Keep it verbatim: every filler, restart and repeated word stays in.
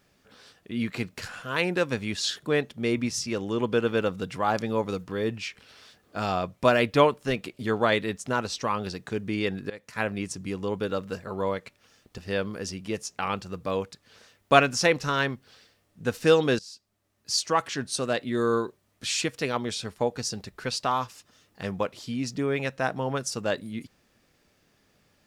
You could kind of, if you squint, maybe see a little bit of it of the driving over the bridge. Uh, but I don't think you're right. It's not as strong as it could be, and it kind of needs to be a little bit of the heroic to him as he gets onto the boat. But at the same time, the film is structured so that you're shifting on your focus into Kristoff and what he's doing at that moment, so that you